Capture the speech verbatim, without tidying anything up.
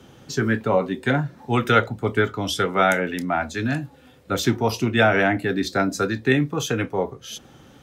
metodica, oltre a poter conservare l'immagine, la si può studiare anche a distanza di tempo, se ne può